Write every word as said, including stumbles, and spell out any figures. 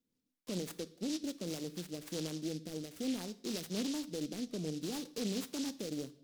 Con esto cumple con la legislación ambiental nacional y las normas del Banco Mundial en esta materia.